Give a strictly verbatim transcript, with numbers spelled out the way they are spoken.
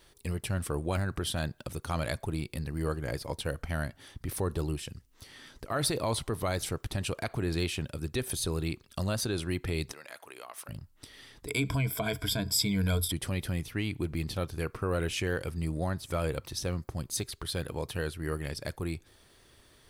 in return for one hundred percent of the common equity in the reorganized Altera parent before dilution. The R S A also provides for potential equitization of the D I F facility unless it is repaid through an equity offering. The eight point five percent senior notes due twenty twenty-three would be entitled to their pro rata share of new warrants valued up to seven point six percent of Altera's reorganized equity.